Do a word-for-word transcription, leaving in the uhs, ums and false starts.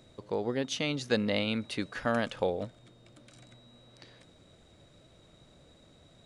We're going to change the name to current hole.